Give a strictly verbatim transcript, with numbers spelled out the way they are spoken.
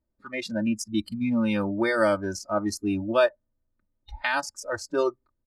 information that needs to be communally aware of is obviously what tasks are still